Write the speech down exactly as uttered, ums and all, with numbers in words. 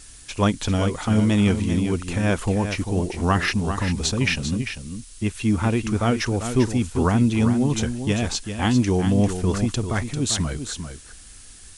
I'd like to know how many of you would care for what you call rational conversation if you had it without your filthy brandy and water, yes, and your more filthy tobacco smoke.